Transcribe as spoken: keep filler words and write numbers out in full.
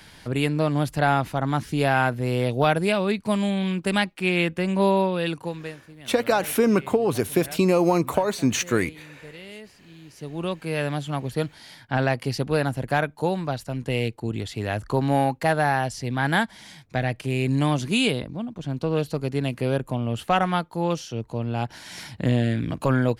Abriendo nuestra farmacia de guardia, hoy con un tema que tengo el convencimiento. Check out Finn McColl's at fifteen oh one Carson Street. Seguro que además es una cuestión a la que se pueden acercar con bastante curiosidad, como cada semana, para que nos guíe, bueno, pues en todo esto que tiene que ver con los fármacos, con la, eh, con lo